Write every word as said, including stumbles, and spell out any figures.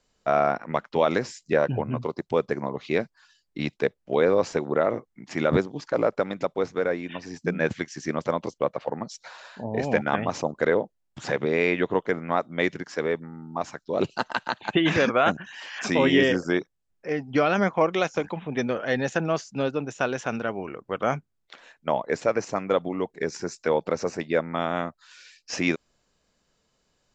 uh, actuales, ya con uh-huh. otro tipo de tecnología, y te puedo asegurar, si la ves, búscala, también la puedes ver ahí, no sé si está en Netflix y si no está en otras plataformas, oh, está en okay. Amazon, creo. Se ve, yo creo que en Matrix se ve más actual. Sí, ¿verdad? Sí, Oye, sí, sí. Eh, yo a lo mejor la estoy confundiendo. En esa no, no es donde sale Sandra Bullock, ¿verdad? No, esa de Sandra Bullock es este, otra, esa se llama, sí,